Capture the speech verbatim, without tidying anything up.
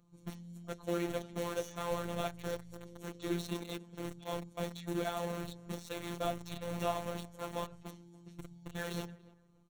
According to Florida Power and Electric, reducing a food pump by two hours will save you about ten dollars per month. Here's an